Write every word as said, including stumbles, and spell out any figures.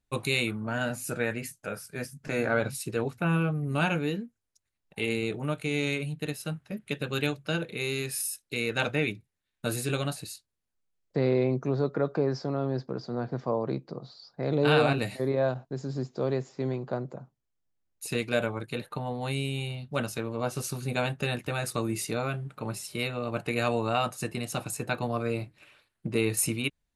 Ok, más realistas. Este, a ver, si te gusta Marvel, eh, uno que es interesante, que te podría gustar, es eh, Daredevil. No sé si lo conoces. Eh, incluso creo que es uno de mis personajes favoritos. He Ah, leído la vale. mayoría de sus historias y sí me encanta. Sí, claro, porque él es como muy, bueno, se basa únicamente en el tema de su audición, como es ciego, aparte que es abogado, entonces tiene esa faceta como de, de civil.